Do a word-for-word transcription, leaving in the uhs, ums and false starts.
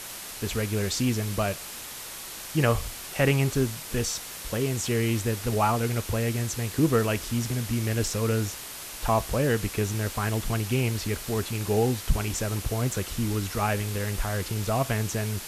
this regular season. But, you know, heading into this play-in series that the Wild are going to play against Vancouver, like, he's going to be Minnesota's top player, because in their final twenty games, he had fourteen goals, twenty-seven points. Like, he was driving their entire team's offense, and